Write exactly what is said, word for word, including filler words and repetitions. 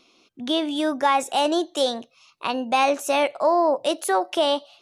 give you guys anything. And Belle said, oh, it's okay.